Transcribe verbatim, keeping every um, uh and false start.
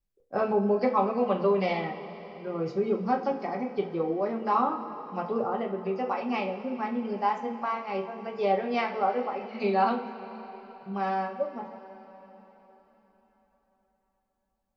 Ờ, một một cái phòng đó của mình tôi nè, rồi sử dụng hết tất cả các dịch vụ ở trong đó, mà tôi ở lại bệnh viện tới bảy ngày lận, chứ không phải như người ta xin ba ngày xong người ta về đâu nha, tôi ở tới bảy ngày lận. Mà lúc mà